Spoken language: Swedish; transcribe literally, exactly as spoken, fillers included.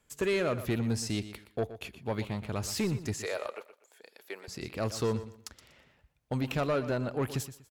registrerad filmmusik och vad vi kan kalla syntiserad filmmusik. Alltså om vi kallar den orkest-